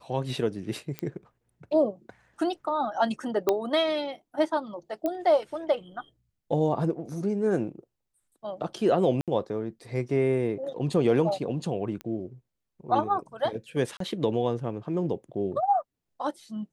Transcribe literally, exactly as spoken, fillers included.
더 하기 싫어지지. 어. 그니까. 아니 근데 너네 회사는 어때? 꼰대 꼰대 있나? 어, 아니, 우리는 어. 딱히 나는 없는 것 같아요. 우리 되게 어. 엄청 어. 연령층이 엄청 어리고, 아 우리는 그 그래? 애초에 사십 넘어가는 사람은 한 명도 없고, 아 진짜?